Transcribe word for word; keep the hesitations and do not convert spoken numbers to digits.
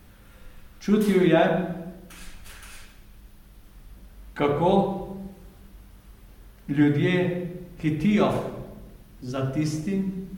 Čutil je, kako ljudje hitijo za tistim,